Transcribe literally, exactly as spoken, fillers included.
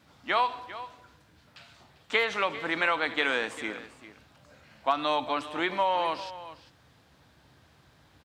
Yo, ¿qué es lo primero que quiero decir? Cuando construimos